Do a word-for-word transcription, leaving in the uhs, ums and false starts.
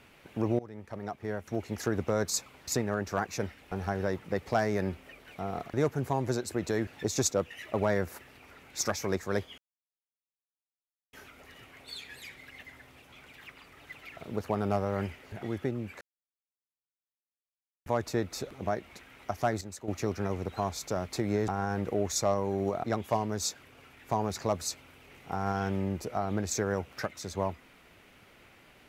rewarding coming up here, walking through the birds, seeing their interaction and how they, they play. And uh, the open farm visits we do is just a, a way of stress relief, really. Uh, with one another, and we've been invited about a thousand school children over the past uh, two years, and also uh, young farmers, farmers clubs, and uh, ministerial trucks as well.